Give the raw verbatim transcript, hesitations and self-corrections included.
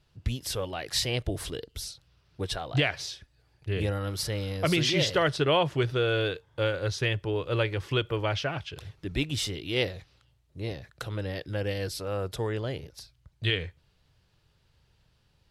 beats are like sample flips, which I like. Yes. Yeah. You know what I'm saying? I mean, so, she yeah. starts it off with a, a, a sample, like a flip of I Shot Ya. The Biggie shit, yeah. Yeah. Coming at nut ass uh, Tory Lanez. Yeah.